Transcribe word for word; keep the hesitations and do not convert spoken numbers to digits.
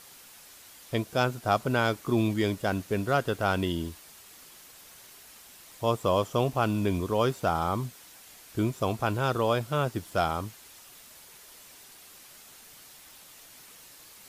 แห่งการสถาปนากรุงเวียงจันทร์เป็นราชธานีพ.ศ. สองพันหนึ่งร้อยสามถึงสองพันห้าร้อยห้าสิบสาม